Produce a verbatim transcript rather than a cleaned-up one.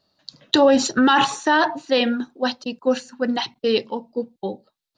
Doedd Martha ddim wedi gwrthwynebu o gwbl.